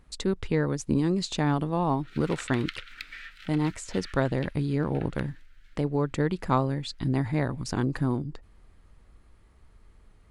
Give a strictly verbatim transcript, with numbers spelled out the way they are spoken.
to appear was the youngest child of all, little Frank, the next his brother, a year older. They wore dirty collars, and their hair was uncombed.